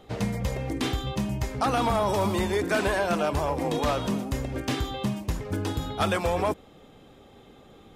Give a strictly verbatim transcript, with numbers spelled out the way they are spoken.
Alamaho mirikane alamaho wadu. Ale moma